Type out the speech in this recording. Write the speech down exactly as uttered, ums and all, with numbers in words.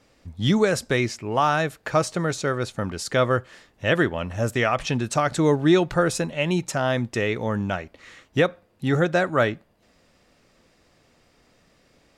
U S-based live customer service from Discover. Everyone has the option to talk to a real person anytime, day or night. Yep, you heard that right.